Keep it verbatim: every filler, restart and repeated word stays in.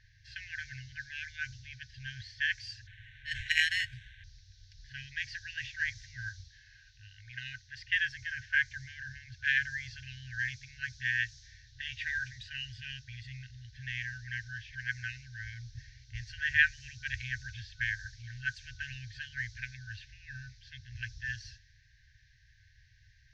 somewhat of an older model. I believe it's an oh six headed, so it makes it really straightforward. Um, you know, this kit isn't going to affect your motorhome's batteries at all or anything like that. They charge themselves up using the alternator whenever it's driving down the road, and so they have a little bit of amperage to spare. You know, that's what that auxiliary power is for, something like this.